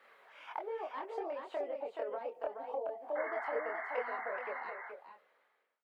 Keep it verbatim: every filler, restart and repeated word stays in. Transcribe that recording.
And then we'll actually make sure to pick the right buttonhole for the type of fabric you're after.